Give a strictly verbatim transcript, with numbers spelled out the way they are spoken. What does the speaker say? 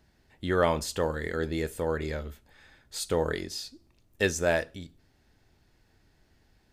your own story or the authority of stories, is that